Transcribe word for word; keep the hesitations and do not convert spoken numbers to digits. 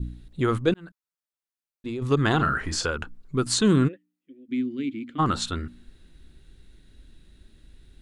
"You have been an lady of the manor," he said, "but soon you will be Lady Coniston."